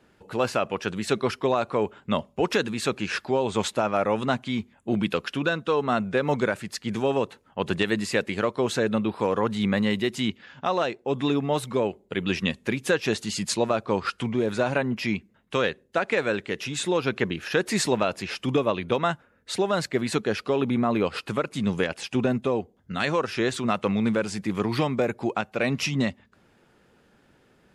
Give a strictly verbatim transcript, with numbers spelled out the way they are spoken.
Klesá počet vysokoškolákov, no počet vysokých škôl zostáva rovnaký. Úbytok študentov má demografický dôvod. Od deväťdesiatych rokov sa jednoducho rodí menej detí, ale aj odliv mozgov. Približne tridsaťšesť tisíc Slovákov študuje v zahraničí. To je také veľké číslo, že keby všetci Slováci študovali doma, slovenské vysoké školy by mali o štvrtinu viac študentov. Najhoršie sú na tom univerzity v Ružomberku a Trenčíne,